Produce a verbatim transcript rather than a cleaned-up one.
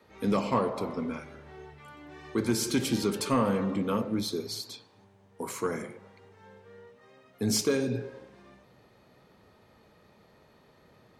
in the heart of the matter, where the stitches of time do not resist or fray. Instead,